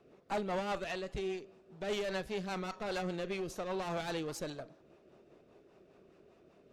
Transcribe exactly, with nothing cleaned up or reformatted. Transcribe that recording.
المواضع التي بين فيها ما قاله النبي صلى الله عليه وسلم.